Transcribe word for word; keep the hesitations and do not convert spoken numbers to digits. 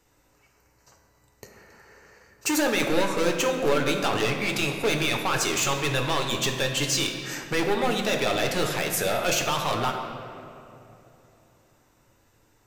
就在美国和中国领导人预定会面化解双边的贸易争端之际，美国贸易代表莱特海泽二十八号拉